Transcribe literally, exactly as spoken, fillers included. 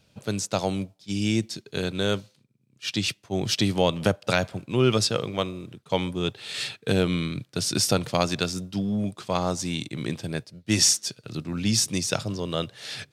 wenn es darum geht, äh, ne, Stichpunkt, Stichwort Web drei Punkt null, was ja irgendwann kommen wird, ähm, das ist dann quasi, dass du quasi im Internet bist. Also du liest nicht Sachen, sondern